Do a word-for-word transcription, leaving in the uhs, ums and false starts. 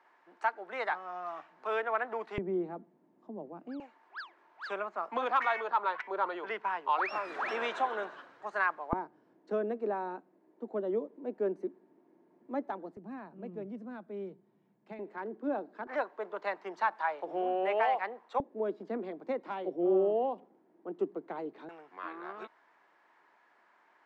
ชักอบเรียดอ่ะเพลินวันนั้นดูทีวีครับเขาบอกว่าเอ๊ะเชิญแล้วมือทำอะไรมือทำอะไรมือทำอะไรอยู่รีดผ้าอยู่อ๋อรีดผ้าอยู่ทีวีช่องหนึ่งโฆษณาบอกว่าเชิญนักกีฬาทุกคนอายุไม่เกินสิบไม่ต่ำกว่าสิบห้าไม่เกินยี่สิบห้าปีแข่งขันเพื่อคัดเลือกเป็นตัวแทนทีมชาติไทยในการแข่งขันชกมวยชิงแชมป์แห่งประเทศไทยโอ้โหมันจุดประกายอีกครั้งมานะ